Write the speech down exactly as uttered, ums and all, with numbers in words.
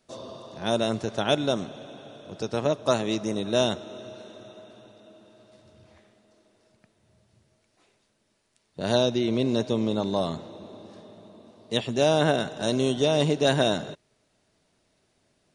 على أن تتعلم وتتفقه في دين الله، فهذه منة من الله. إحداها أن يجاهدها